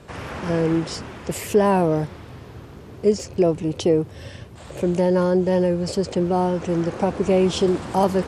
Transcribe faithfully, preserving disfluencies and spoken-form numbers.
And the flower is lovely too. From then on, then I was just involved in the propagation of it.